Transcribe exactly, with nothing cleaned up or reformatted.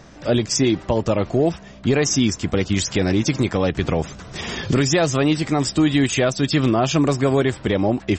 Алексей Полтораков и российский политический аналитик Николай Петров. Друзья, звоните к нам в студию, участвуйте в нашем разговоре в прямом эфире.